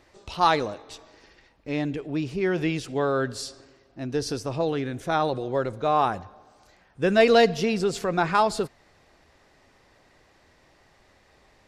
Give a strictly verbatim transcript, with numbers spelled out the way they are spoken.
Pilate. And we hear these words, and this is the holy and infallible Word of God. Then they led Jesus from the house of